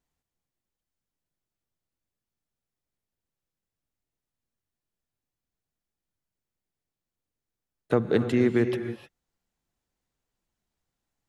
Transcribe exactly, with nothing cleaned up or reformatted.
طب انت بت...